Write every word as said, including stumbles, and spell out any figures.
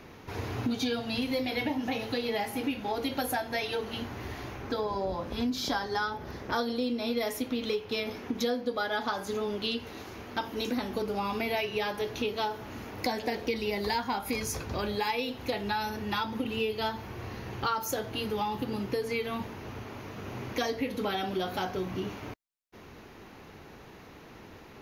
मुझे उम्मीद है मेरे बहन भाइयों को ये रेसिपी बहुत ही पसंद आई होगी। तो इंशाल्लाह अगली नई रेसिपी लेके जल्द दोबारा हाजिर होंगी। अपनी बहन को दुआ में याद रखिएगा। कल तक के लिए अल्लाह हाफिज़ और लाइक करना ना भूलिएगा। आप सबकी दुआओं की मुंतज़िर हूँ। कल फिर दोबारा मुलाकात होगी।